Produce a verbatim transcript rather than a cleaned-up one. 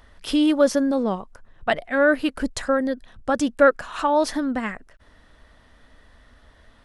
Key was in the lock, but ere he could turn it, Buddy Girk hauled him back.